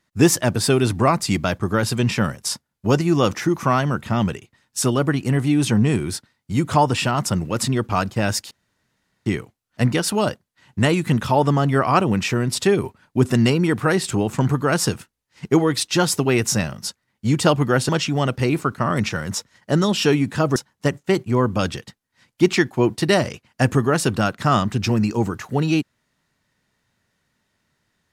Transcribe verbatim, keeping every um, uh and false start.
This episode is brought to you by Progressive Insurance. Whether you love true crime or comedy, celebrity interviews or news, you call the shots on what's in your podcast queue. And guess what? Now you can call them on your auto insurance too with the Name Your Price tool from Progressive. It works just the way it sounds. You tell Progressive how much you want to pay for car insurance, and they'll show you coverage that fit your budget. Get your quote today at progressive dot com to join the over twenty-eight